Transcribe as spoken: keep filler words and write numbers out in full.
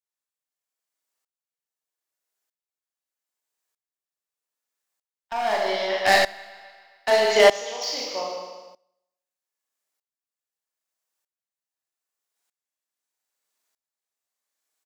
Ah, elle est, elle, elle était assez gentille, quoi.